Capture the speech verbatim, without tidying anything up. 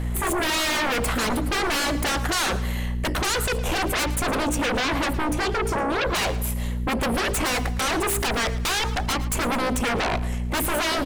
This is Maya with time to play mag dot com. The classic kids activity table has been taken to new heights with the V TEC I Discover app activity table. This is a